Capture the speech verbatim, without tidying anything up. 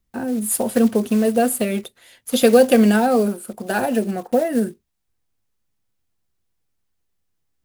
Ah, sofre um pouquinho, mas dá certo. Você chegou a terminar a faculdade, alguma coisa?